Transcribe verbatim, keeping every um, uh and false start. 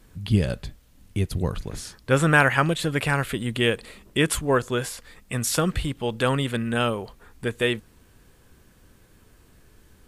get, it's worthless. Doesn't matter how much of the counterfeit you get, it's worthless, and some people don't even know that they've